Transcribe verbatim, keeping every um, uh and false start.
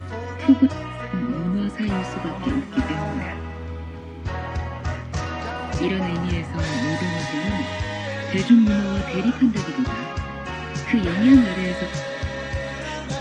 혹은 문어사일 수밖에 없기 때문이다. 이런 의미에서 노동운동은 대중문화와 대립한다기보다 그 영향 아래에서